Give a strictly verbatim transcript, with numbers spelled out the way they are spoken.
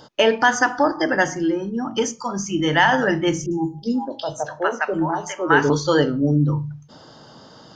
El pasaporte brasileño es considerado el decimoquinto pasaporte más poderoso del mundo.